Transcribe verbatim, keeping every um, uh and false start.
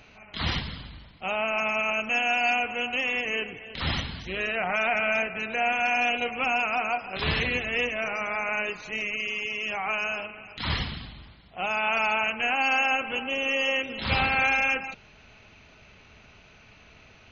أنا ابن الجهاد للباري يا شيعة أنا ابن